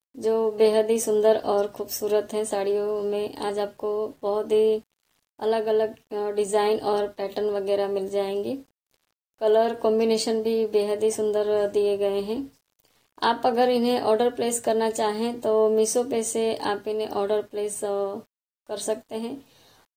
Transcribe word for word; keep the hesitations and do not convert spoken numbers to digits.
जो बेहद ही सुंदर और खूबसूरत हैं। साड़ियों में आज आपको बहुत ही अलग अलग डिज़ाइन और पैटर्न वगैरह मिल जाएंगे। कलर कॉम्बिनेशन भी बेहद ही सुंदर दिए गए हैं। आप अगर इन्हें ऑर्डर प्लेस करना चाहें तो मीशो पे से आप इन्हें ऑर्डर प्लेस कर सकते हैं